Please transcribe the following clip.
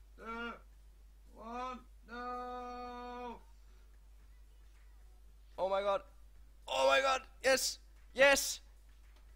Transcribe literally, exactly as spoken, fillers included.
two, one, no! Oh my god! Oh my god! Yes! Yes!